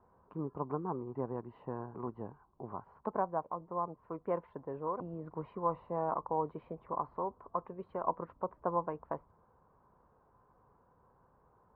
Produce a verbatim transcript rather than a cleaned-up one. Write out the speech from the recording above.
Jakimi problemami zjawiali się ludzie u Was? To prawda, odbyłam swój pierwszy dyżur i zgłosiło się około dziesięć osób. Oczywiście oprócz podstawowej kwestii